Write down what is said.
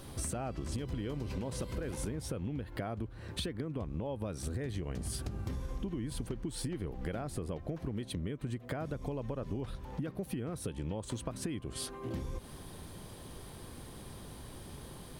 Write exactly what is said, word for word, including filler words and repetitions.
e ampliamos nossa presença no mercado, chegando a novas regiões. Tudo isso foi possível graças ao comprometimento de cada colaborador e à confiança de nossos parceiros.